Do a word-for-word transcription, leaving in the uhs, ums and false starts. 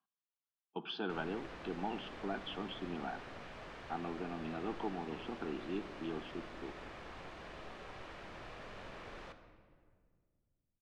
Observareu que molts plats són similars, amb el denominador comú del sofregit i el substitut.